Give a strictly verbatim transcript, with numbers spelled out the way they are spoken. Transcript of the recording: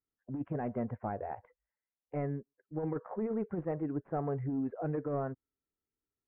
we can identify that. And when we're clearly presented with someone who's undergone